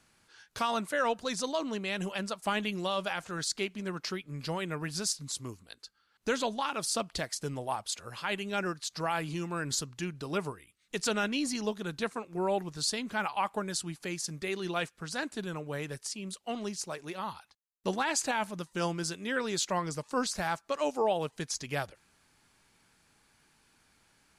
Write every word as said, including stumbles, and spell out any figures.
Colin Farrell plays a lonely man who ends up finding love after escaping the retreat and joining a resistance movement. There's a lot of subtext in The Lobster, hiding under its dry humor and subdued delivery. It's an uneasy look at a different world with the same kind of awkwardness we face in daily life presented in a way that seems only slightly odd. The last half of the film isn't nearly as strong as the first half, but overall it fits together.